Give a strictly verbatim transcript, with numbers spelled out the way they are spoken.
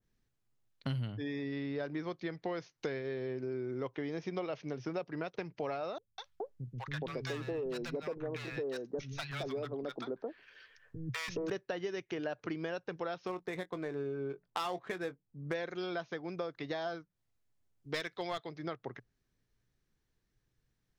Ujú. Y al mismo tiempo, este, lo que viene siendo la finalización de la primera temporada, porque actualmente ya terminamos, que ya salió la segunda completa. Es el detalle de que la primera temporada solo te deja con el auge de ver la segunda, que ya ver cómo va a continuar, porque